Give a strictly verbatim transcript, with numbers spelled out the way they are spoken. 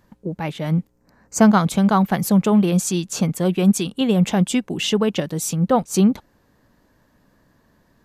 五百人。香港全港反送中联席谴责远景一连串拘捕示威者的行动形同